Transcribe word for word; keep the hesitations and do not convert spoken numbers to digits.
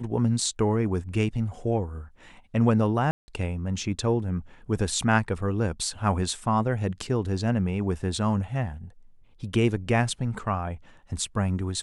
woman's story with gaping horror, and when the last came and she told him, with a smack of her lips, how his father had killed his enemy with his own hand, he gave a gasping cry and sprang to his